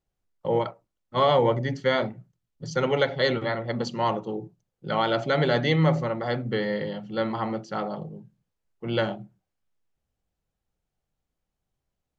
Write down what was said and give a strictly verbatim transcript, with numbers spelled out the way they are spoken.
هو اه هو جديد فعلا، بس انا بقول لك حلو يعني، بحب اسمعه على طول. لو على الافلام القديمه فانا بحب افلام محمد سعد على طول كلها.